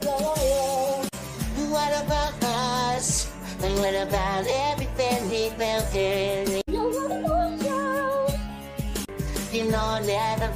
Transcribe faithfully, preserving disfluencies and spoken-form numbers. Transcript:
What about us? And what about everything we felt in? You know, never